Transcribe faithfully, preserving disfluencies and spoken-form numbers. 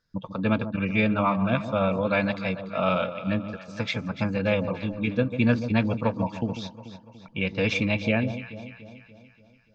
متقدمة تكنولوجيًا نوعًا ما، فالوضع هناك هيبقى إن أنت تستكشف مكان زي ده هيبقى لطيف جدًا، في ناس هناك بتروح مخصوص ي تعيش هناك يعني.